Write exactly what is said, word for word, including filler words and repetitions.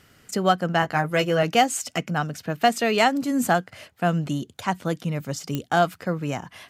To welcome back our regular guest, economics professor Yang Jun-seok from the Catholic University of Korea.